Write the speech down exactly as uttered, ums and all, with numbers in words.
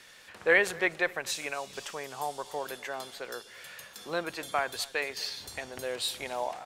There is a big difference, you know, between home recorded drums that are limited by the space, and then there's, you know,